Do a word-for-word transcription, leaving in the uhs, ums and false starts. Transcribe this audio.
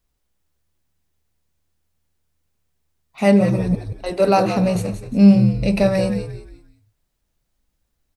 حلو، هيدل على حماسك. امم ايه كمان؟